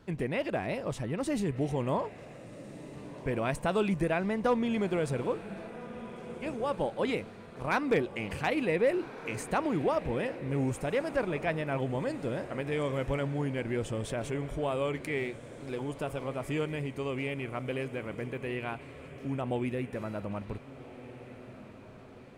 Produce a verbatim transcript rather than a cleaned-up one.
negra, ¿eh? O sea, yo no sé si es bug o no, pero ha estado literalmente a un milímetro de ser gol. ¡Qué guapo! Oye, Rumble en high level está muy guapo, ¿eh? Me gustaría meterle caña en algún momento, ¿eh? También te digo que me pone muy nervioso. O sea, soy un jugador que le gusta hacer rotaciones y todo bien, y Rumble es de repente te llega una movida y te manda a tomar por...